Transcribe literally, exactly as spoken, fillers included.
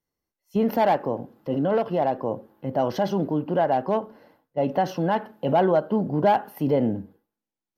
Zientziarako, teknologiarako eta osasun kulturarako gaitasunak ebaluatu gura ziren.